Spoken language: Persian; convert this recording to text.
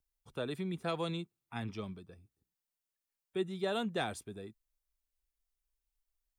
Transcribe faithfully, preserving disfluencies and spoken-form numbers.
مختلفی می توانید انجام بدهید. به دیگران درس بدهید.